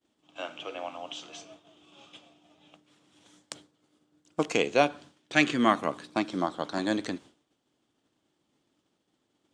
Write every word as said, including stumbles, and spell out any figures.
um, to anyone who wants to listen. Okay, that. Thank you, Mark Rock. Thank you, Mark Rock. I'm going to continue.